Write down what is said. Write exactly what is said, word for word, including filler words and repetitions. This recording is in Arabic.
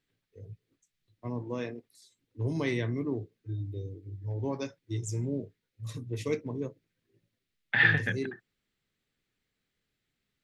يعني سبحان الله يعني، ان هم يعملوا الموضوع ده يهزموه بشويه ميه. انت متخيل؟